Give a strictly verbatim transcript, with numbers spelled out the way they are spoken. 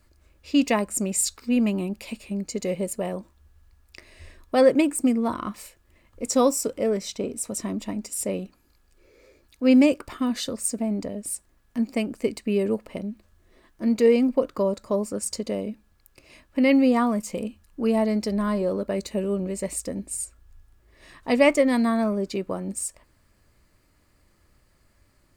He drags me screaming and kicking to do his will. While it makes me laugh, it also illustrates what I'm trying to say. We make partial surrenders and think that we are open and doing what God calls us to do, when in reality we are in denial about our own resistance. I read in an analogy once